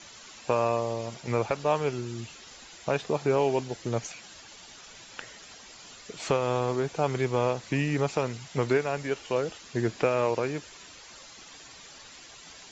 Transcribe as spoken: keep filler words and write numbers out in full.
فأنا بحب أعمل عايش لوحدي أهو وبطبخ لنفسي. فبقيت أعمل إيه بقى؟ في مثلا مبدئيا عندي إير فراير جبتها قريب.